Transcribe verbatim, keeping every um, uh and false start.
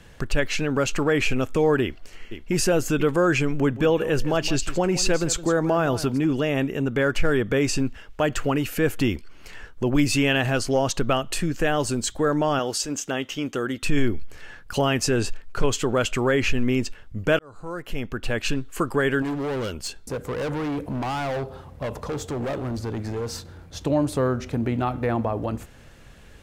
Protection and Restoration Authority. He says the diversion would build as much as twenty-seven square miles of new land in the Barataria Basin by twenty fifty. Louisiana has lost about two thousand square miles since nineteen thirty-two. Klein says coastal restoration means better hurricane protection for greater New Orleans. That for every mile of coastal wetlands that exists, storm surge can be knocked down by one.